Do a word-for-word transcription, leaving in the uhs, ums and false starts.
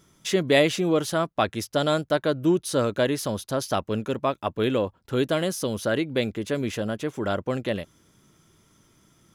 एकुणशे ब्यांयशीं वर्सा पाकिस्तानान ताका दूद सहकारी संस्था स्थापन करपाक आपयलो, थंय ताणें संवसारीक बँकेच्या मिशनाचें फुडारपण केलें.